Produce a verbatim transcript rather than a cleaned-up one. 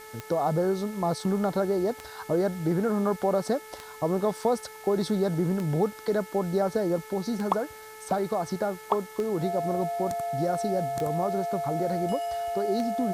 তো আবেদন মাচুলো নাথাকে ইয়াত আৰু ইয়াত বিভিন্ন ধৰণৰ পদ আছে আপোনালোকক ফাৰ্ষ্ট কৈ দিছোঁ ইয়াত বিভিন্ন বহুত কেইটা পদ দিয়া আছে ইয়াত পঁচিছ হাজাৰ চাৰিশ আশীটা পদকৈ অধিক আপোনালোকক পদ দিয়া আছে ইয়াত দৰমহাও যথেষ্ট ভাল দিয়া থাকিব তো এই যিটো